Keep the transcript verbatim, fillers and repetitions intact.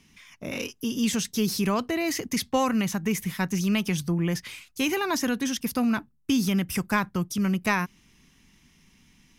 ε, ίσως και οι χειρότερες, τις πόρνες αντίστοιχα, τις γυναίκες δούλες. Και ήθελα να σε ρωτήσω, σκεφτόμουν, πήγαινε πιο κάτω κοινωνικά?